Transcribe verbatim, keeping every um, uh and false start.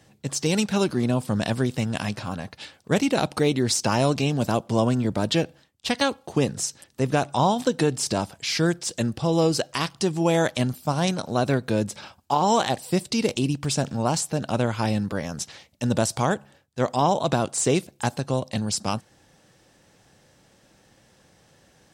It's Danny Pellegrino from Everything Iconic. Ready to upgrade your style game without blowing your budget? Check out Quince. They've got all the good stuff, shirts and polos, activewear, and fine leather goods, all at fifty to eighty percent less than other high-end brands. And the best part? They're all about safe, ethical, and responsible.